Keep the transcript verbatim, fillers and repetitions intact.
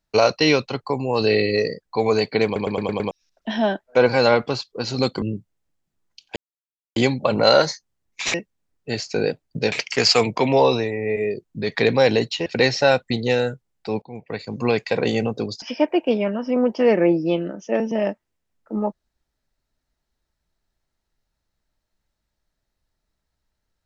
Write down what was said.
chocolate y otro como de, como de crema. Ajá. Pero en general, pues eso es lo que hay empanadas, este, de, de- que son como de, de crema de leche, fresa, piña, todo como por ejemplo de qué relleno te gusta. Fíjate que yo no soy mucho de relleno, o sea, o sea, como